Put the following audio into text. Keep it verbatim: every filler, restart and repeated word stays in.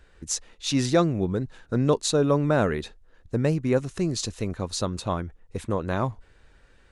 It's, she's a young woman and not so long married. There may be other things to think of sometime, if not now.